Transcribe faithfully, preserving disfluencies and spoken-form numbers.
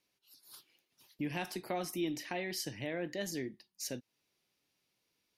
"You have to cross the entire Sahara Desert," said